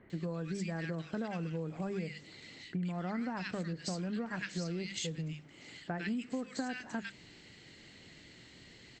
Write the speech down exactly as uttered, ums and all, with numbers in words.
گازی در داخل آلوئول‌های بیماران و افراد سالم رو افزایش بدیم و این فرصت